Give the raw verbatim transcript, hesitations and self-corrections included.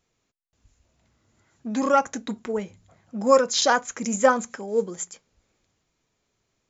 дурак ты тупой город шацк рязанская область